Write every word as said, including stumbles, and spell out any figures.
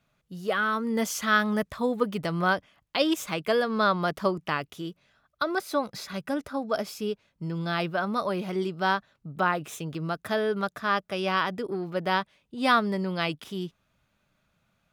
ꯌꯥꯝꯅ ꯁꯥꯡꯅ ꯊꯧꯕꯒꯤꯗꯃꯛ ꯑꯩ ꯁꯥꯏꯀꯜ ꯑꯃ ꯃꯊꯧ ꯇꯥꯈꯤ, ꯑꯃꯁꯨꯡ ꯁꯥꯏꯀꯜ ꯊꯧꯕ ꯑꯁꯤ ꯅꯨꯡꯉꯥꯏꯕ ꯑꯃ ꯑꯣꯏꯍꯜꯂꯤꯕ ꯕꯥꯏꯛꯁꯤꯡꯒꯤ ꯃꯈꯜ ꯃꯈꯥ ꯀꯌꯥ ꯑꯗꯨ ꯎꯕꯗ ꯌꯥꯝꯅ ꯅꯨꯡꯉꯥꯏꯈꯤ꯫